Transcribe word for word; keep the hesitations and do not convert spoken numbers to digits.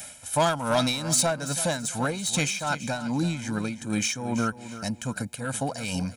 The farmer on the inside of the fence raised his shotgun leisurely to his shoulder and took a careful aim.